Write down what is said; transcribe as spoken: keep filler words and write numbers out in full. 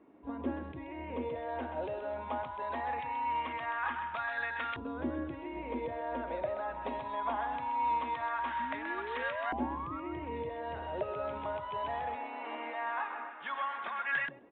Fantasía, le doy más energía, baile todo el día, mi nena tiene manía, hay mucha fantasía, le doy más energía. You want party?